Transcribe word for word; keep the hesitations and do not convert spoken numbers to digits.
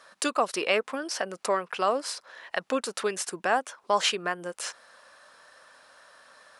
took off the aprons and the torn clothes and put the twins to bed while she mended.